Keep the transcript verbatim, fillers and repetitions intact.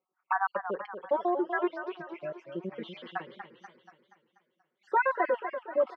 I put all those details in the description. Further, what's